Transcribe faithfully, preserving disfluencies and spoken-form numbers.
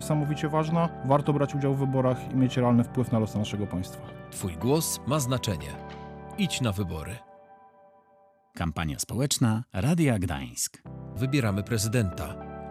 niesamowicie ważna. Warto brać udział w wyborach i mieć realny wpływ na los naszego państwa. Twój głos ma znaczenie. Idź na wybory. Kampania społeczna Radia Gdańsk. Wybieramy prezydenta.